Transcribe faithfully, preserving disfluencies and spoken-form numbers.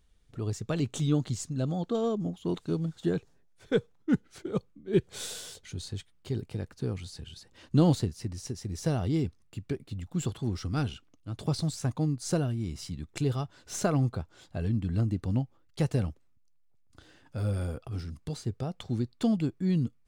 Pleurer, c'est pas les clients qui se lamentent. Oh, mon centre commercial, fermé, fermé. Je sais, quel, quel acteur, je sais, je sais. Non, c'est, c'est, des, c'est des salariés qui, qui, du coup, se retrouvent au chômage. Hein, trois cent cinquante salariés ici, de Clara Salanca, à la une de l'Indépendant catalan. Euh, je ne pensais pas trouver tant de une